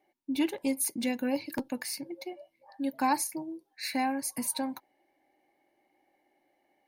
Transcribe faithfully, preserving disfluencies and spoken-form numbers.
Due to its geographical proximity, Newcastle shares a strong